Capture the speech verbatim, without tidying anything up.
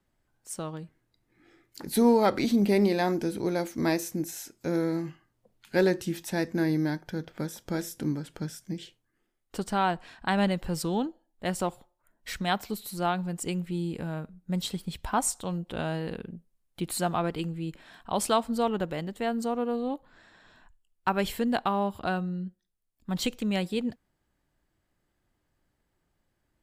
Sorry. So habe ich ihn kennengelernt, dass Olaf meistens äh, relativ zeitnah gemerkt hat, was passt und was passt nicht. Total. Einmal in Person. Er ist auch schmerzlos zu sagen, wenn es irgendwie äh, menschlich nicht passt und äh, die Zusammenarbeit irgendwie auslaufen soll oder beendet werden soll oder so. Aber ich finde auch, ähm, man schickt ihm ja jeden